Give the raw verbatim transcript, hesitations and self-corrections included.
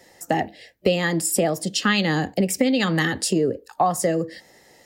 that banned sales to China. And expanding on that too, also